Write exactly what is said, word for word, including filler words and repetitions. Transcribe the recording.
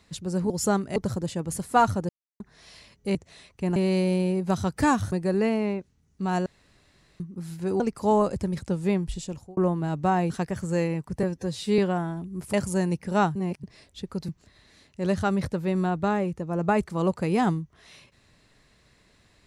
יש בזה פורסם עת החדשה, בשפה החדשה. כן, ואחר כך מגלה מעלה, והוא לקרוא את המכתבים ששלחו לו מהבית. אחר כך זה כותב את השיר, איך זה נקרא, שכותב אליך מכתבים מהבית, אבל הבית כבר לא קיים.